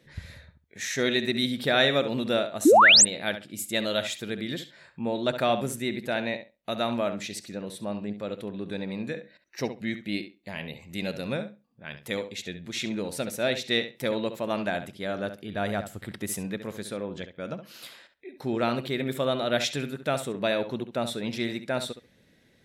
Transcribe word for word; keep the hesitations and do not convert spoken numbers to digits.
Şöyle de bir hikaye var, onu da aslında hani her isteyen araştırabilir. Molla Kabız diye bir tane adam varmış eskiden Osmanlı İmparatorluğu döneminde. Çok büyük bir yani din adamı. Yani teo, işte bu şimdi olsa mesela işte teolog falan derdik ya, İlahiyat Fakültesinde profesör olacak bir adam. Kur'an-ı Kerim'i falan araştırdıktan sonra, bayağı okuduktan sonra, inceledikten sonra